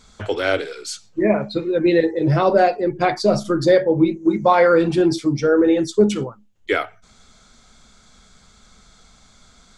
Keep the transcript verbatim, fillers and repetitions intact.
that is. Yeah, so I mean, and, and how that impacts us. For example, we we buy our engines from Germany and Switzerland. Yeah.